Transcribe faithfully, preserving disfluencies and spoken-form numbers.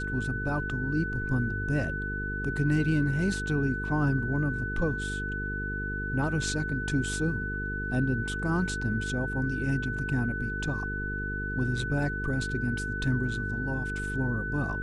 was about to leap upon the bed, the Canadian hastily climbed one of the posts, not a second too soon, and ensconced himself on the edge of the canopy top, with his back pressed against the timbers of the loft floor above.